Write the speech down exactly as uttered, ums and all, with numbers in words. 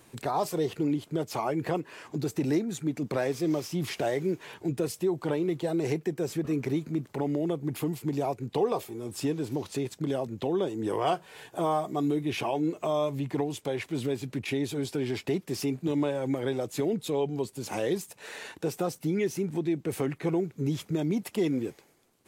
Gasrechnung nicht mehr zahlen kann und dass die Lebensmittelpreise massiv steigen und dass die Ukraine gerne hätte, dass wir den Krieg mit pro Monat mit fünf Milliarden Dollar finanzieren. Das macht sechzig Milliarden Dollar im Jahr. Äh, man möge schauen, äh, wie groß beispielsweise Budgets österreichischer Städte sind, nur mal eine Relation zu haben, was das heißt, dass das Dinge sind, wo die Bevölkerung nicht mehr mitgehen wird.